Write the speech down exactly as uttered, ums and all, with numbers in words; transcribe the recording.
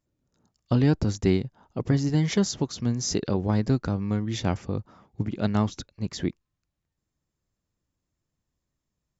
Earlier Thursday a presidential spokesman said a wider government reshuffle would be announced next week